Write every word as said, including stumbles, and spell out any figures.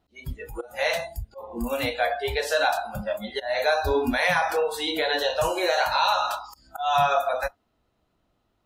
की जरूरत है, तो उन्होंने कहा ठीक है सर आपको मजा मिल जाएगा। तो मैं आप लोगों से ये कहना चाहता हूँ कि अगर आप पता